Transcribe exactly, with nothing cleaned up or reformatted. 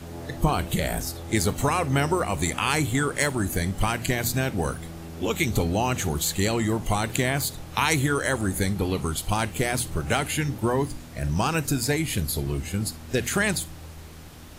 Podcast is a proud member of the I Hear Everything Podcast Network. Looking to launch or scale your podcast? I Hear Everything delivers podcast production, growth, and monetization solutions that transform